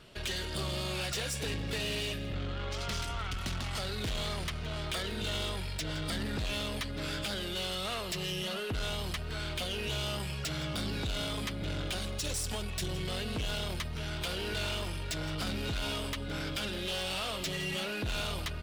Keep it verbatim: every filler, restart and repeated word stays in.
I just stay big. Alone, alone, alone, alone, alone, alone, alone. I just want to my know. Alone, alone, alone, alone.